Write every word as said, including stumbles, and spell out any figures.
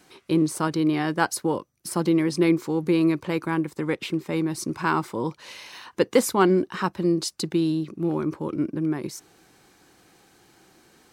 in Sardinia. That's what Sardinia is known for, being a playground of the rich and famous and powerful. But this one happened to be more important than most.